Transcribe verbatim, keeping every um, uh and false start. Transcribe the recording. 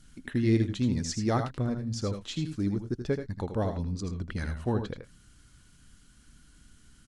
creative genius, he occupied himself chiefly with the technical problems of the pianoforte.